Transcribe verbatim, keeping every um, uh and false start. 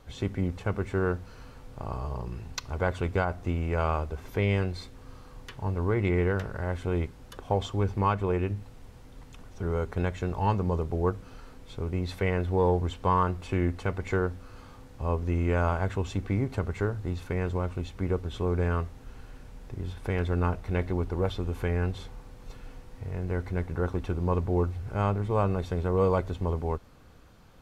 C P U temperature. Um, I've actually got the uh, the fans on the radiator are actually pulse width modulated through a connection on the motherboard. So these fans will respond to temperature of the uh, actual C P U temperature. These fans will actually speed up and slow down. These fans are not connected with the rest of the fans, and they're connected directly to the motherboard. Uh, there's a lot of nice things. I really like this motherboard.